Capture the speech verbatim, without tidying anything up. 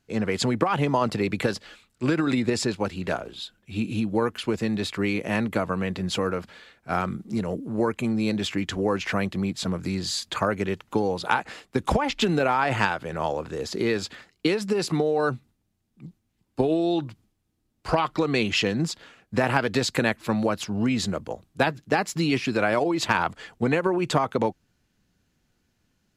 innovates. And we brought him on today because literally this is what he does. He he works with industry and government in sort of, um, you know, working the industry towards trying to meet some of these targeted goals. I, the question that I have in all of this is, is this more bold proclamations that have a disconnect from what's reasonable? That that's the issue that I always have whenever we talk about